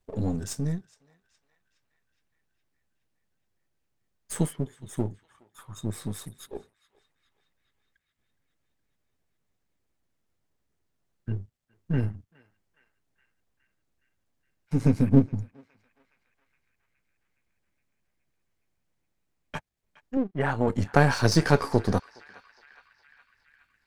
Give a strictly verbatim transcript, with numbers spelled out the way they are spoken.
思うんですね。そうそうそうそう。そうそうそうそう。うん。うん。いや、もういっぱい恥かくことだ。